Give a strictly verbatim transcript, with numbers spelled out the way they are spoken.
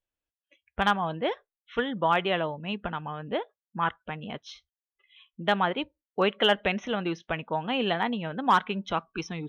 இப்போ நம்ம வந்து ஃபுல் பாடி அளவுமே இப்போ நம்ம வந்து மார்க் பண்ணியாச்சு. இந்த மாதிரி ஒயிட் கலர் பென்சில் வந்து யூஸ் பண்ணிக்கோங்க, இல்லைனா நீங்கள் வந்து மார்க்கிங் சாக் பீஸும் யூஸ்